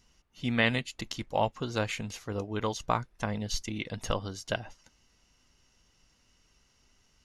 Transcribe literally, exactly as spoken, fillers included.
He managed to keep all possessions for the Wittelsbach dynasty until his death.